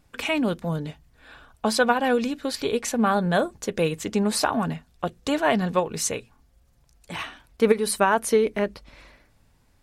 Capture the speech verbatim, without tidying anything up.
vulkanudbrudene. Og så var der jo lige pludselig ikke så meget mad tilbage til dinosaurerne, og det var en alvorlig sag. Ja, det vil jo svare til, at